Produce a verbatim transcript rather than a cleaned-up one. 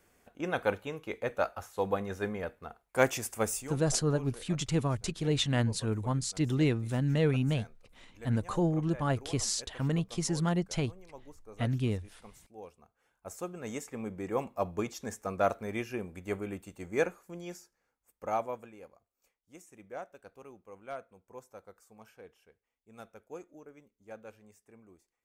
И на картинке это особо незаметно. Качество съемки... The vessel that with fugitive articulation answered once did live and merry make, and the cold lip I kissed, how many kisses might it take and give? Особенно если мы берем обычный стандартный режим, где вы летите вверх-вниз, вправо-влево. Есть ребята, которые управляют ну просто как сумасшедшие. И на такой уровень я даже не стремлюсь.